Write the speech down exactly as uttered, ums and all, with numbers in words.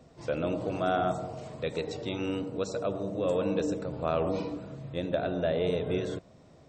sannan kuma daga cikin wasu abubuwa wanda suka faru yanda Allah ya yabe su